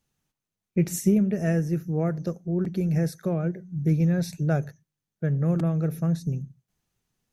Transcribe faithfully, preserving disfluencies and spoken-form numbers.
It seemed as if what the old king has called "beginner's luck" were no longer functioning.